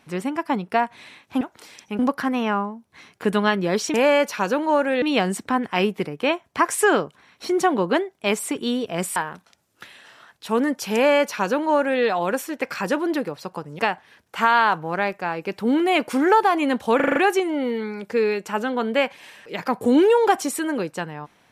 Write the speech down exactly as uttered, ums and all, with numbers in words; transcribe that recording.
생각하니까 행복하네요. 그동안 열심히 자전거를 연습한 아이들에게 박수! 신청곡은 에스이에스. 저는 제 자전거를 어렸을 때 가져본 적이 없었거든요. 그러니까 다 뭐랄까 이게 동네에 굴러다니는 버려진 그 자전거인데 약간 공룡같이 쓰는 거 있잖아요.